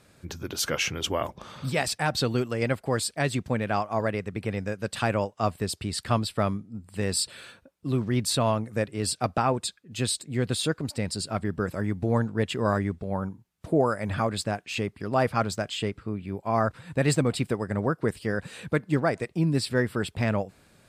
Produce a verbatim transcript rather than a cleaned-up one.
into the discussion as well. Yes, absolutely. And of course, as you pointed out already at the beginning, the, the title of this piece comes from this Lou Reed song that is about just you're the circumstances of your birth. Are you born rich or are you born poor? And how does that shape your life? How does that shape who you are? That is the motif that we're going to work with here. But you're right that in this very first panel,